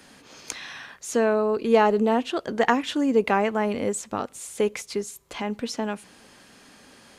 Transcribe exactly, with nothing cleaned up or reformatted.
So yeah, the natural, the actually the guideline is about six to ten percent of